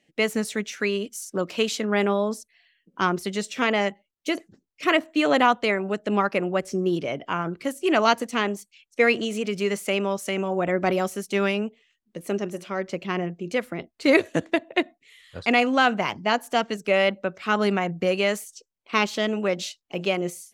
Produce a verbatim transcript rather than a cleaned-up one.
business retreats, location rentals. Um, so just trying to just kind of feel it out there and with the market and what's needed. Um, because, you know, lots of times it's very easy to do the same old, same old, what everybody else is doing. But sometimes it's hard to kind of be different too. And I love that. That stuff is good. But probably my biggest passion, which again is